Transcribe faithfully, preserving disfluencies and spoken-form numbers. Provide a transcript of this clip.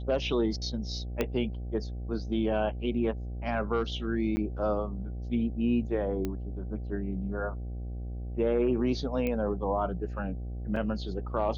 especially since I think it was the uh, eightieth anniversary of V E Day, which is the Victory in Europe Day recently, and there was a lot of different remembrances across